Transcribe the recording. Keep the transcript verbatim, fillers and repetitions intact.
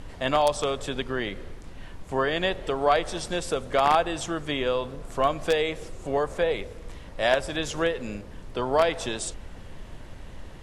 and also to the Greek. For in it the righteousness of God is revealed from faith for faith, as it is written, the righteous